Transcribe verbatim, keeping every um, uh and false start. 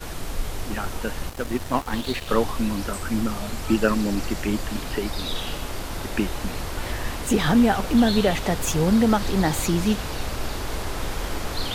Ja, das, da wird man angesprochen und auch immer wiederum um Gebet und Segen gebeten. Sie haben ja auch immer wieder Stationen gemacht in Assisi.